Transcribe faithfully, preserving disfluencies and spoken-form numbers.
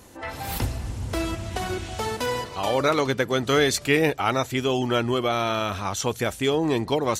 Ahora lo que te cuento es que ha nacido una nueva asociación en Córdoba.